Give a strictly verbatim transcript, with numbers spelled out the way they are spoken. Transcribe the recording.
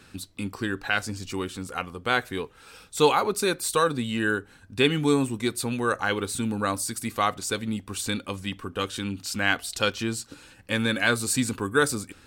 in clear passing situations out of the backfield. So I would say at the start of the year, Damien Williams will get somewhere, I would assume, around sixty-five to seventy percent of the production, snaps, touches. And then as the season progresses,